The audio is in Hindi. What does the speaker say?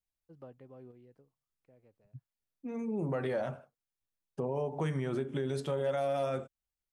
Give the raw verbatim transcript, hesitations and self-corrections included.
बस बर्थडे बॉय वही है तो क्या कहता है। हम्म, बढ़िया है। तो कोई म्यूजिक प्लेलिस्ट वगैरह